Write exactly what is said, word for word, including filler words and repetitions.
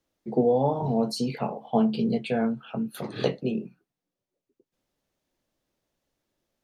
如果我只求看見一張幸福的臉